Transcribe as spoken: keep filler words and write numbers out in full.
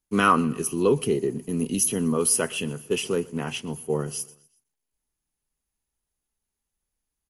Mountain is located in the easternmost section of Fish Lake National Forest.